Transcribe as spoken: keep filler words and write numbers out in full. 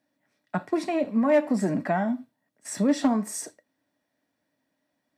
A później moja kuzynka, słysząc